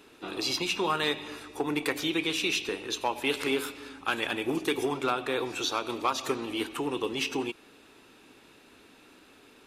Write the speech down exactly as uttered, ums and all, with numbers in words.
Es ist nicht nur eine kommunikative Geschichte. Es braucht wirklich eine, eine gute Grundlage, um zu sagen, was können wir tun oder nicht tun.